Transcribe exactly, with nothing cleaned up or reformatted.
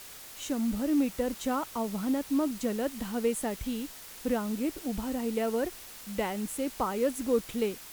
शंभर मीटरच्या आव्हानात्मक जलद धावेसाठी रांगेत उभा राहिल्यावर डॅनचे पायच गोठले.